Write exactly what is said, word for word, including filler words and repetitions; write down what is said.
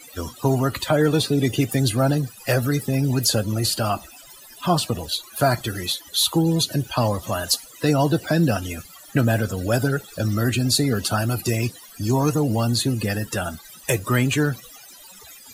who'll work tirelessly to keep things running, everything would suddenly stop. Hospitals, factories, schools, and power plants, they all depend on you. No matter the weather, emergency, or time of day, you're the ones who get it done. At Grainger,